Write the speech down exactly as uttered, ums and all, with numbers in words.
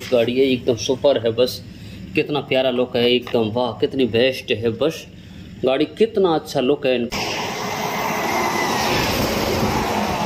गाड़ी है, एकदम सुपर है बस। कितना प्यारा लुक है एकदम, वाह कितनी बेस्ट है बस गाड़ी, कितना अच्छा लुक है।